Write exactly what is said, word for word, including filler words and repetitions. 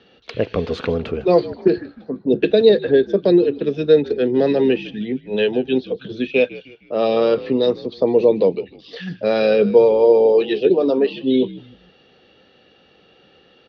Jak pan to skomentuje? No, pytanie, co pan prezydent ma na myśli, mówiąc o kryzysie finansów samorządowych? Bo jeżeli ma na myśli